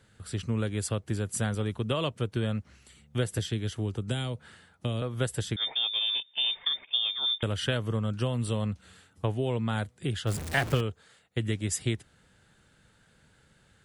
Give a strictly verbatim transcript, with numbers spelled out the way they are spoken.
is nulla egész hat százalékot, de alapvetően veszteséges volt a Dow, a veszteséges a Chevron, a Johnson, a Walmart és az Apple egy egész hét